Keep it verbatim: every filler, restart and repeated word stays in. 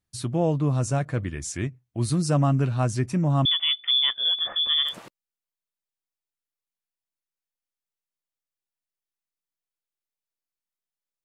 mensubu olduğu Hazar kabilesi, uzun zamandır Hazreti Muhammed